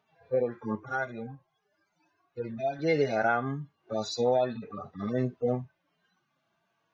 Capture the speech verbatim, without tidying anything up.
Por el contrario, el valle de Aram pasó al departamento